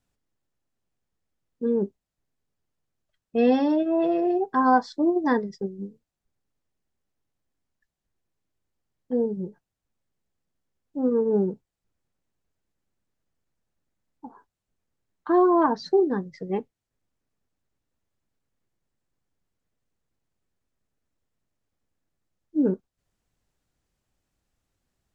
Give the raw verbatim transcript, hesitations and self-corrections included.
うん。ええ、ああ、そうなんですね。うん。うん、うん。ああ、そうなんですね。うん。